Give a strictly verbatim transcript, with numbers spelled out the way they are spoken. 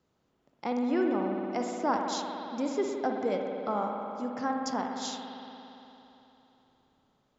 And you know, as such, this is a bit uh you can't touch.